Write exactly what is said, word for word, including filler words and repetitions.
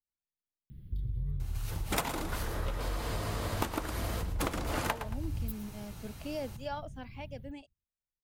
هو ممكن تركيا دي أقصر حاجة بما